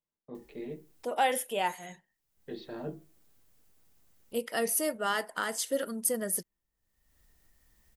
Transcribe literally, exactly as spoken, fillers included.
Okay. तो अर्ज क्या है? इरशाद। एक अरसे बाद आज फिर उनसे नजर